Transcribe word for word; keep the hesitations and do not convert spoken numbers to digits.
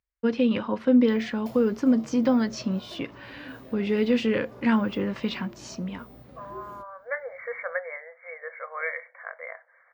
多天以后分别的时候会有这么激动的情绪，我觉得就是让我觉得非常奇妙。